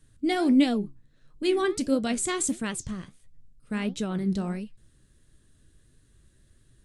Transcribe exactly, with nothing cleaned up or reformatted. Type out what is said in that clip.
No, no, we want to go by Sassafras Path, cried John and Dorry.